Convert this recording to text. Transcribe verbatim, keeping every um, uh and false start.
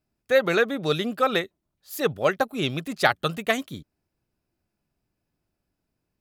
ଯେତେବେଳେ ବି ବୋଲିଂ କଲେ, ସେ ବଲ୍‌ଟାକୁ ଏମିତି ଚାଟନ୍ତି କାହିଁକି?